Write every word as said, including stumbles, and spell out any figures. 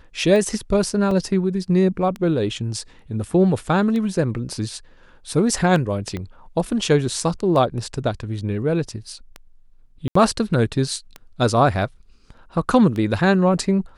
shares his personality with his near-blood relations in the form of family resemblances, so his handwriting often shows a subtle likeness to that of his near relatives. You must have noticed, as I have, how commonly the handwriting